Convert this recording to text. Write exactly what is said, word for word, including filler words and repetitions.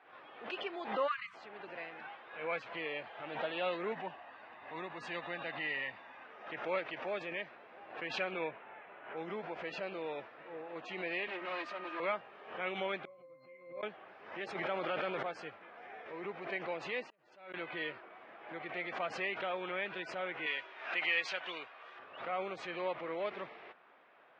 O que, que mudou nesse time do Grêmio? Eu acho que a mentalidade do grupo, o grupo se deu conta que, que, pode, que pode, né? Fechando o grupo, fechando o, o time dele, não deixando jogar. Em algum momento vamos conseguir um gol e isso que estamos tratando de fazer. O grupo tem consciência, sabe o que, o que tem que fazer e cada um entra e sabe que tem que deixar tudo. Cada um se doa por o outro.